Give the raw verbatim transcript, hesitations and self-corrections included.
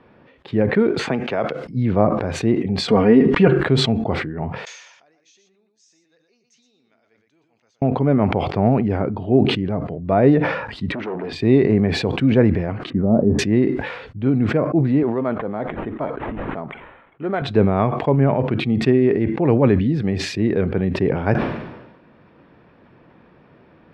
qui a que cinq caps, il va passer une soirée pire que son coiffure. Quand même important, il y a Gros qui est là pour Baye, qui est toujours blessé, et mais surtout Jalibert qui va essayer de nous faire oublier Romain Tamac. C'est pas si simple. Le match démarre, première opportunité est pour le Wallabies, mais c'est un penalty raté.